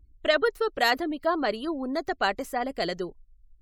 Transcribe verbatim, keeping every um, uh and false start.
ప్రభుత్వ ప్రాథమిక మరియు ఉన్నత పాఠశాల కలదు.